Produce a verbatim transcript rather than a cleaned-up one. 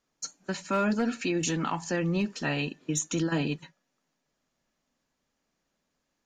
The further fusion of their nuclei is delayed.